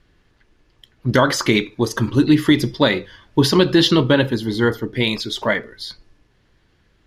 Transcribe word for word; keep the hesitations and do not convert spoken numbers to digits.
Darkscape was completely free-to-play, with some additional benefits reserved for paying subscribers.